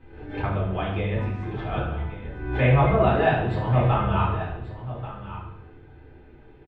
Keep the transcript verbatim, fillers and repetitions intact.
琴日為嘅一節小腸，肥後不來咧，好爽口爆牙。